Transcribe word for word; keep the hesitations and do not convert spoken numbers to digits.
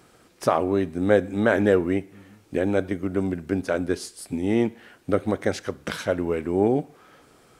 تعويض معنوي، لان تيقول لهم البنت عندها ست سنين دونك ما كانش كتدخل والو،